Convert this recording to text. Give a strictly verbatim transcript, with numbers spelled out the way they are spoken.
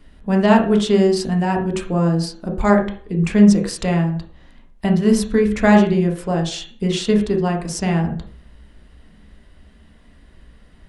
when that which is and that which was, apart intrinsic stand, and this brief tragedy of flesh is shifted like a sand.